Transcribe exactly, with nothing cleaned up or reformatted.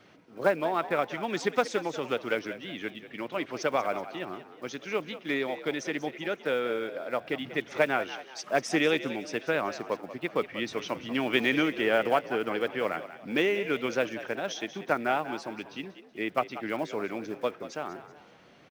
Vraiment, impérativement, mais c'est pas seulement sur ce bateau-là que je le dis, je le dis depuis longtemps, il faut savoir ralentir. Hein. Moi j'ai toujours dit qu'on reconnaissait les bons pilotes euh, à leur qualité de freinage. Accélérer, tout le monde sait faire, hein, c'est pas compliqué, il faut appuyer sur le champignon vénéneux qui est à droite euh, dans les voitures là. Mais le dosage du freinage, c'est tout un art, me semble-t-il, et particulièrement sur les longues épreuves comme ça. Hein.